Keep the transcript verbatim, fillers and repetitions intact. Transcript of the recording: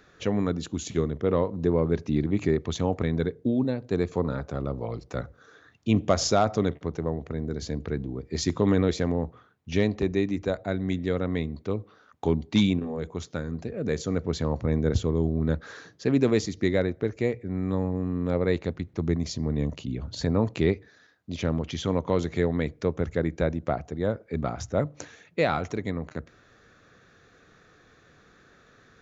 Facciamo una discussione, però devo avvertirvi che possiamo prendere una telefonata alla volta. In passato ne potevamo prendere sempre due e siccome noi siamo gente dedita al miglioramento continuo e costante, adesso ne possiamo prendere solo una. Se vi dovessi spiegare il perché non avrei capito benissimo neanch'io, se non che diciamo ci sono cose che ometto per carità di patria e basta, e altre che non capisco.